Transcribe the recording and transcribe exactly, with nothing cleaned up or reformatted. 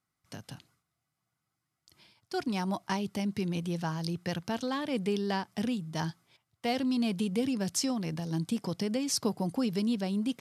Torniamo ai tempi medievali per parlare della ridda, termine di derivazione dall'antico tedesco con cui veniva indicato